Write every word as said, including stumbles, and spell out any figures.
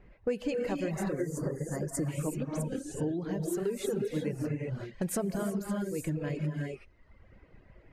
We keep covering stories that face any problems, but all have solutions within them. And sometimes we can make